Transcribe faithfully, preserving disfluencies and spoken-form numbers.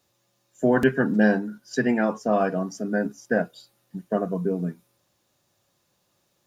Four different men sitting outside on cement steps in front of a building.